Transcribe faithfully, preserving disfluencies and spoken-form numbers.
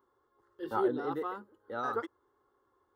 Is ja, hier lava? Ja.